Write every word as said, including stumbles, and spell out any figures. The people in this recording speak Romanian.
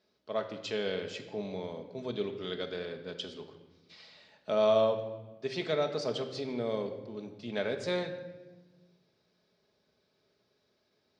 Practic, ce și cum, cum văd eu lucrurile legate de, de acest lucru. De fiecare dată, sau ce obțin în tinerețe,